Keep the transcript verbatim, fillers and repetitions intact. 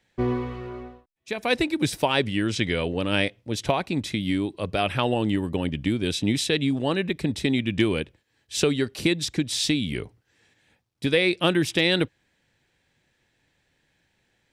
Jeff, I think it was five years ago when I was talking to you about how long you were going to do this, and you said you wanted to continue to do it so your kids could see you. Do they understand?